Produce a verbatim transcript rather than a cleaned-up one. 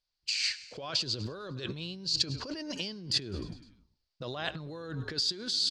Quash is a verb that means to put an end to. The Latin word casus